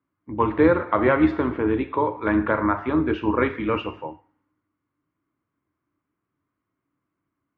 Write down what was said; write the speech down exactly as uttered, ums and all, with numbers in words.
Voltaire había visto en Federico la encarnación de su rey filósofo.